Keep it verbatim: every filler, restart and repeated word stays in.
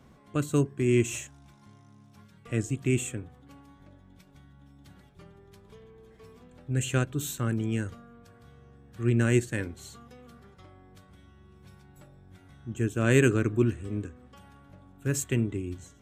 पसोपेश hesitation, नशातुस्सानिया renaissance, जज़ायर गरबुल Hind West Indies.